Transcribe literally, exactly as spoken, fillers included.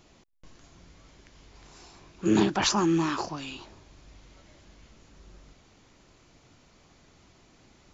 Ну и пошла нахуй.